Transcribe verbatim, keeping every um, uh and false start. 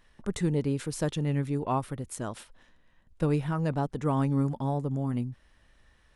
Opportunity for such an interview offered itself, though he hung about the drawing room all the morning.